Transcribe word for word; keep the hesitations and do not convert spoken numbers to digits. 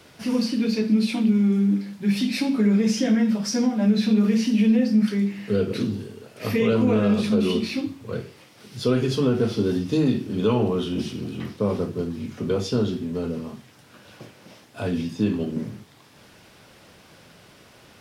C'est aussi de cette notion de, de fiction que le récit amène forcément. La notion de récit de jeunesse nous fait, ouais, bah, tout, fait écho à la notion de fiction. Ouais. Sur la question de la personnalité, évidemment, moi, je, je, je parle d'un point de vue flaubertien, j'ai du mal à, à éviter mon,